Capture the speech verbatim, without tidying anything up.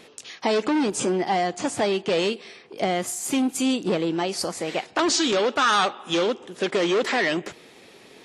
係公元前誒七世紀誒先知耶利米所寫嘅。當時猶大猶這個猶太人